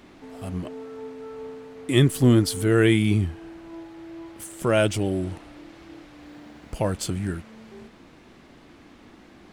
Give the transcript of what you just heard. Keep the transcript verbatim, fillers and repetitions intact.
um, influence very fragile parts of your